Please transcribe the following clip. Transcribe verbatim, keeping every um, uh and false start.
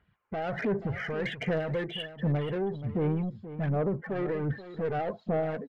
Baskets of fresh cabbage, tomatoes, beans, and other produce sit outside